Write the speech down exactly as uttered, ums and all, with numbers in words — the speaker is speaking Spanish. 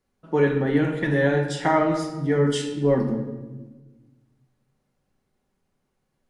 Por el mayor general Charles George Gordon.